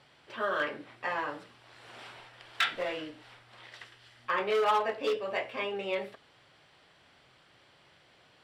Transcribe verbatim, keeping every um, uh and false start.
time. Um, the I knew all the people that came in.